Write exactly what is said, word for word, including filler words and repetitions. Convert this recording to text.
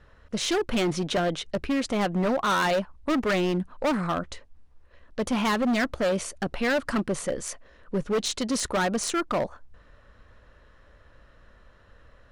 The chimpanzee judge appears to have no eye, or brain, or heart, but to have in their place a pair of compasses with which to describe a circle.